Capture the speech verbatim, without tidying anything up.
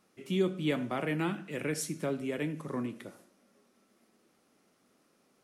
Etiopian barrena errezitaldiaren kronika.